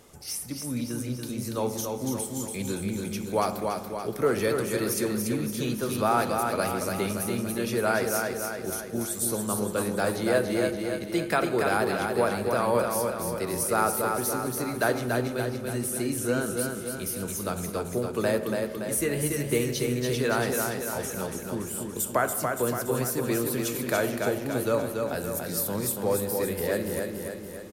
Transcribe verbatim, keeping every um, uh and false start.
Distribuídas em quinze novos cursos em dois mil e vinte e quatro, o projeto ofereceu mil e quinhentas vagas para residentes em Minas Gerais. Os cursos são na modalidade E A D e tem carga horária de quarenta horas. Os interessados só precisam ter idade mínima de dezesseis anos, ensino fundamental completo e ser residente em Minas Gerais. Ao final do curso, os participantes vão receber um certificado de conclusão. As inscrições podem ser realizadas